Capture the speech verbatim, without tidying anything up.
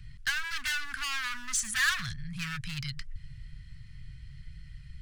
"Only go and call on Missus Allen," he repeated.